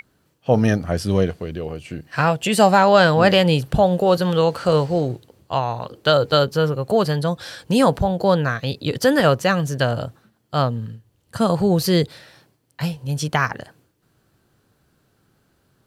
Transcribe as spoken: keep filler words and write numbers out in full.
后面还是会回流回去。好，举手发问，威廉，你碰过这么多客户哦的的这个过程中，你有碰过哪一有真的有这样子的嗯客户是哎年纪大了？